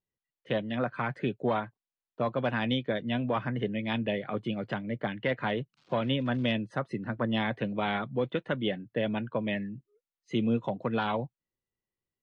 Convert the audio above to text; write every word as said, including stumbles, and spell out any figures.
แถมยังราคาถูกกว่าต่อกับปัญหานี้ก็ยังบ่ทันเห็นหน่วยงานใดเอาจริงเอาจังในการแก้ไขเพราะนี่มันแม่นทรัพย์สินทางปัญญาถึงว่าบ่จดทะเบียนแต่มันก็แม่นสีมือของคนลาว